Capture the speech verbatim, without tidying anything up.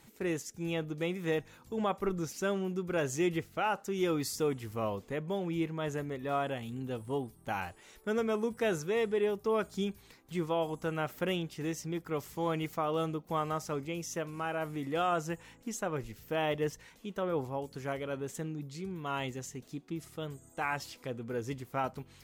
Fresquinha do Bem Viver, uma produção do Brasil de Fato, e eu estou de volta. É bom ir, mas é melhor ainda voltar. Meu nome é Lucas Weber e eu tô aqui de volta na frente desse microfone falando com a nossa audiência maravilhosa que estava de férias. Então eu volto já agradecendo demais essa equipe fantástica do Brasil de Fato